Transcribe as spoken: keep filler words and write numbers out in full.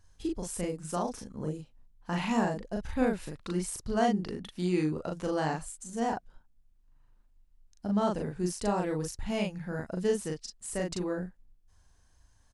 People say exultantly, I had a perfectly splendid view of the last Zepp. A mother whose daughter was paying her a visit said to her,